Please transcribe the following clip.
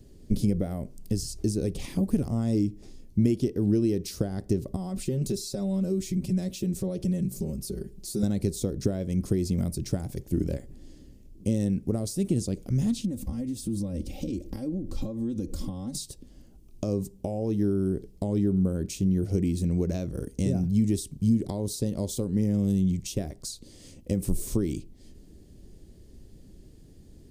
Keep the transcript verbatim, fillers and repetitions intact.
thinking about is is like, how could I make it a really attractive option to sell on Ocean Connection for like an influencer, so then I could start driving crazy amounts of traffic through there. And what I was thinking is like, imagine if I just was like, hey, I will cover the cost of all your all your merch and your hoodies and whatever, and yeah. you just you I'll send I'll start mailing you checks and for free.